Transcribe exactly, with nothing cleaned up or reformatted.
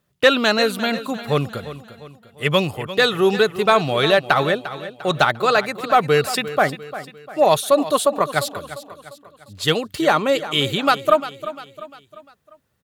hotel ମ୍ୟାନେଜମେଣ୍ଟକୁ phone କଲି ଏବଂ hotel ରୁମରେ ଥିବା ମଇଳା ଟାୱେଲ ଓ ଦାଗ ଲାଗିଥିବା ବେଡସିଟ୍ ପାଇଁ ମୁଁ ଅସନ୍ତୋଷ ପ୍ରକାଶ କଲି, ଯେଉଁଠି ଆମେ ଏହି ମାତ୍ର